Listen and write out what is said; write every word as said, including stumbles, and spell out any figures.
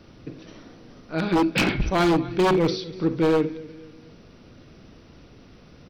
and find papers prepared